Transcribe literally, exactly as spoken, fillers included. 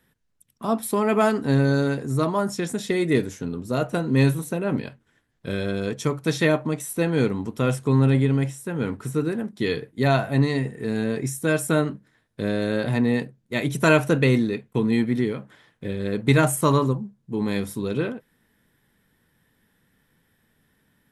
Abi sonra ben e, zaman içerisinde şey diye düşündüm. Zaten mezun senem ya. E, çok da şey yapmak istemiyorum. Bu tarz konulara girmek istemiyorum. Kısa dedim ki ya hani e, istersen e, hani ya iki tarafta belli konuyu biliyor. E, biraz salalım bu mevzuları.